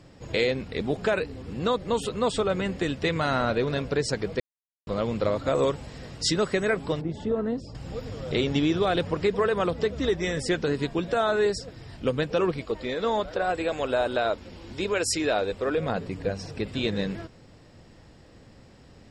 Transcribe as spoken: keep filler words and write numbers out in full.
En buscar no, no, no solamente el tema de una empresa que tenga con algún trabajador, sino generar condiciones individuales, porque hay problemas, los textiles tienen ciertas dificultades, los metalúrgicos tienen otras, digamos, la, la diversidad de problemáticas que tienen